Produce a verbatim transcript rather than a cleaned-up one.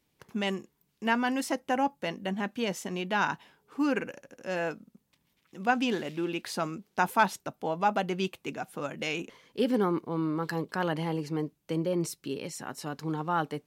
Men när man nu sätter upp en, den här pjäsen idag, hur, eh, vad ville du liksom ta fasta på? Vad var det viktiga för dig? Även om, om man kan kalla det här liksom en tendenspjäs, alltså att hon har valt ett